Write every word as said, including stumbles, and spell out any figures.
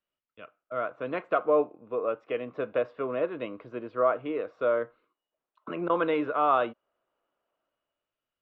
Yeah. All right. So next up, well, let's get into Best Film Editing because it is right here. So I think nominees are